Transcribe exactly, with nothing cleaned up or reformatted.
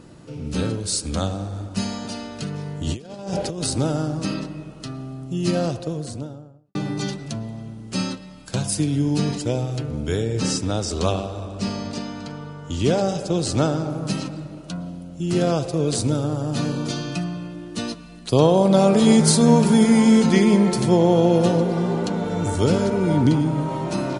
Neosná, já to znám, ja to znám. Kad si ljuta, besna, zla, ja to znam, ja to znam. To na licu vidim tvoj, veruj mi,